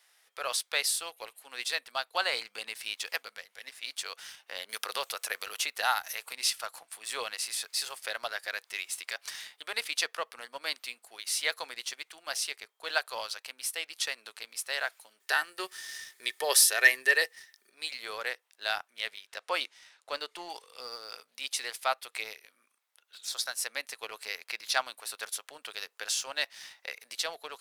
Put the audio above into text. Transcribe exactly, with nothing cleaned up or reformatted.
Però spesso qualcuno dice: senti, ma qual è il beneficio? E eh beh, il beneficio è il mio prodotto ha tre velocità, e quindi si fa confusione, si, si sofferma alla caratteristica. Il beneficio è proprio nel momento in cui, sia come dicevi tu, ma sia che quella cosa che mi stai dicendo, che mi stai raccontando, mi possa rendere migliore la mia vita. Poi quando tu eh, dici del fatto che sostanzialmente quello che, che diciamo in questo terzo punto, che le persone, eh, diciamo quello